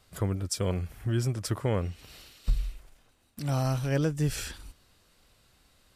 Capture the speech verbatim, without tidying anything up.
Kombination. Wie sind dazu gekommen? Ja, relativ